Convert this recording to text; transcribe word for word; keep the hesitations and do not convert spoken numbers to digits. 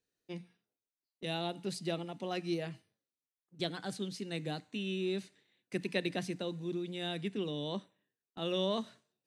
Ya terus jangan apa lagi ya. Jangan asumsi negatif ketika dikasih tahu gurunya gitu loh. Halo,